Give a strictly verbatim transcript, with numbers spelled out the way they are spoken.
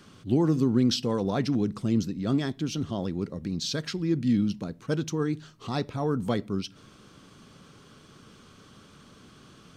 Lord of the Rings star Elijah Wood claims that young actors in Hollywood are being sexually abused by predatory, high-powered vipers